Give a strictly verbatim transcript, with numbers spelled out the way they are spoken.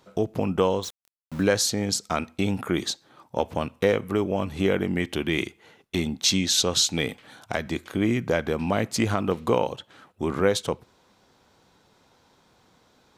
open doors, blessings, and increase upon everyone hearing me today. In Jesus' name, I decree that the mighty hand of God will rest upon